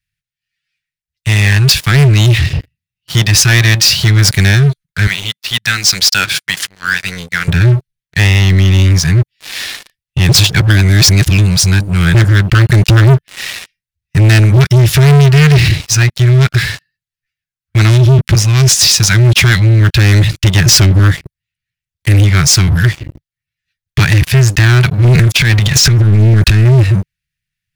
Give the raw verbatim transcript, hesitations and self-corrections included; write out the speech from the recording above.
And finally, he decided he was gonna, I mean, he, he'd done some stuff before. I think he'd gone to A A meetings and he had such upper lösen get looms and that no, I never had broken through. And then what he finally did, he's like, you know what? When all hope was lost, he says, I'm gonna try it one more time to get sober. And he got sober. But if his dad wouldn't have tried to get sober one more time,